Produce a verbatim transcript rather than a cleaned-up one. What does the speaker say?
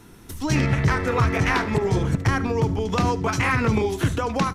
Fleet, acting like an admiral. Admirable though, but animals don't walk